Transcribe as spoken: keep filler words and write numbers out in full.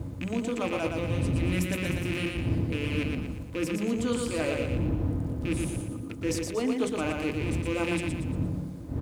muchos laboratorios en este mes tienen eh, pues muchos eh, pues, descuentos para que nos podamos